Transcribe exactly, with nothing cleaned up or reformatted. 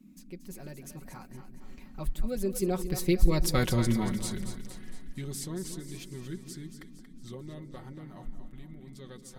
Gibt es allerdings noch Karten. Auf Tour sind sie noch bis Februar zweitausendneunzehn. Ihre Songs sind nicht nur witzig, sondern behandeln auch Probleme unserer Zeit.